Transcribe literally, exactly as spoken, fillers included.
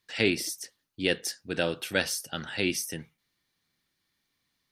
Haste, yet without rest and hasting.